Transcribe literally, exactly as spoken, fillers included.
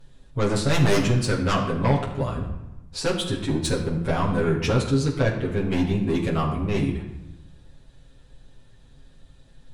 Where the same agents have not been multiplied, substitutes have been found that are just as effective in meeting the economic need.